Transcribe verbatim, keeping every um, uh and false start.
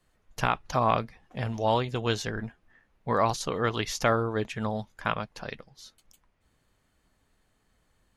Top Dog and Wally the Wizard were also early Star Original comic titles.